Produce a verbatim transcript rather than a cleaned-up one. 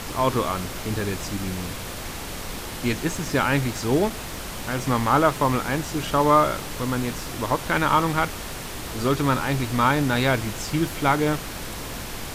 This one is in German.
Auto an, hinter der Ziellinie. Jetzt ist es ja eigentlich so, als normaler Formel eins Zuschauer, wenn man jetzt überhaupt keine Ahnung hat, sollte man eigentlich meinen, naja, die Zielflagge